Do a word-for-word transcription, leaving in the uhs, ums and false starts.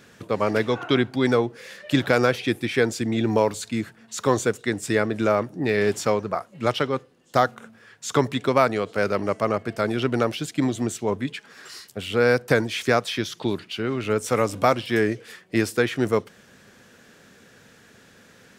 który płynął kilkanaście tysięcy mil morskich z konsekwencjami dla C O dwa. Dlaczego tak skomplikowanie odpowiadam na pana pytanie, żeby nam wszystkim uzmysłowić, że ten świat się skurczył, że coraz bardziej jesteśmy w